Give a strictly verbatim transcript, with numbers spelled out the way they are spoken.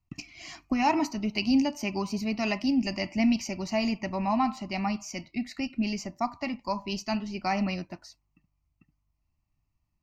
Kui armastad ühte kindlat segu, siis võid olla kindlad, et lemmiksegu säilitab oma omadused ja maitsed, ükskõik millised faktorid kohvi istandusi ka ei mõjutaks.